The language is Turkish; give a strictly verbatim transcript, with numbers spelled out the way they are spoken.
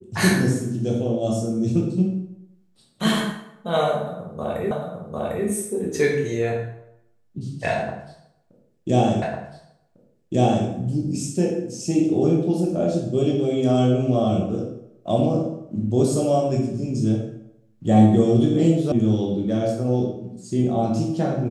Mesleki deformasyon diyeyim. Ha, nice. Nice. Çok iyi. Ya. Yani yani bu işte şey Olimpos'a karşı böyle bir ön yargım vardı. Ama boş zamanda gidince yani gördüğüm en güzel biri oldu. Gerçekten o şeyin antik kentin